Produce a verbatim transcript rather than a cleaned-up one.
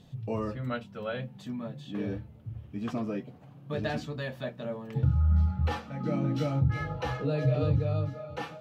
Or too much delay. Too much. Yeah. yeah. It just sounds like. But that's what the effect that I wanted. Let go, let go, let go, let go.